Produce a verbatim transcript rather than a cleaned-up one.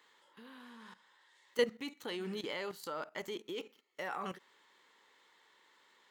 Den bitre ironi er jo så, at det ikke er Henri